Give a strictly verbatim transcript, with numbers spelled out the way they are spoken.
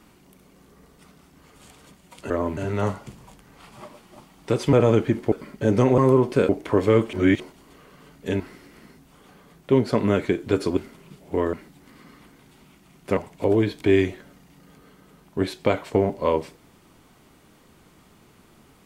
And uh, that's what other people, and don't let a little tip provoke you in doing something that could, that's a or don't always be respectful of